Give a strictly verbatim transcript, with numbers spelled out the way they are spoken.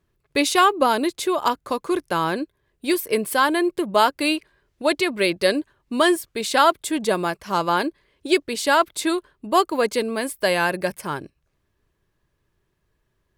پیشاب بانہٕ چھُ اکھ کھۄکھُر تان یُس اِنسانَن تہٕ باقی ؤٹیبریٹَن منٛز پِشاب چھُ جمع تھاوان یہِ پِشاب چھُ بۄکہٕ وَچن منٛز تیار گژھان۔